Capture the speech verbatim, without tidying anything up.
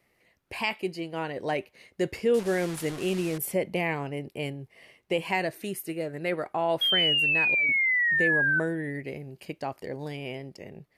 packaging on it. Like the Pilgrims and Indians sat down and, and they had a feast together and they were all friends and not like they were murdered and kicked off their land and